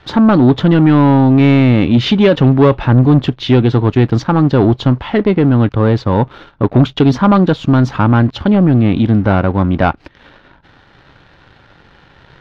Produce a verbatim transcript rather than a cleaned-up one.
삼만 오천여 명의 이 시리아 정부와 반군 측 지역에서 거주했던 사망자 오천팔백여 명을 더해서 공식적인 사망자 수만 사만 천여 명에 이른다라고 합니다.